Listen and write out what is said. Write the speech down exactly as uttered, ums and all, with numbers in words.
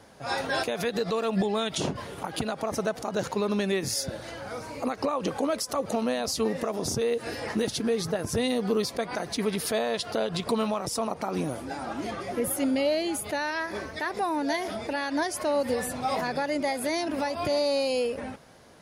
que é vendedora ambulante aqui na Praça Deputado Herculano Menezes. Ana Cláudia, como é que está o comércio para você neste mês de dezembro, expectativa de festa, de comemoração natalina? Esse mês tá, tá bom, né? Para nós todos. Agora em dezembro vai ter